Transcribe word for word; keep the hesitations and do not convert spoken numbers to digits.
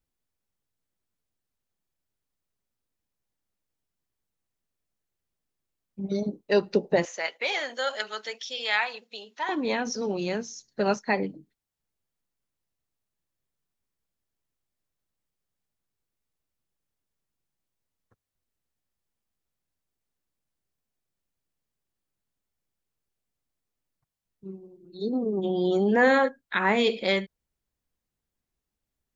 Hum, Eu tô percebendo, eu vou ter que ir aí pintar minhas unhas pelas carinhas. Menina, ai, é